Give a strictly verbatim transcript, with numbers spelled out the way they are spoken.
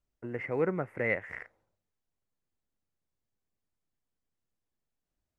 ولا شاورما فراخ؟